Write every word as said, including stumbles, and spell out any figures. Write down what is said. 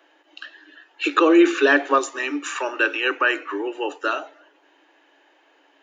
Hickory Flat was named from the nearby grove of the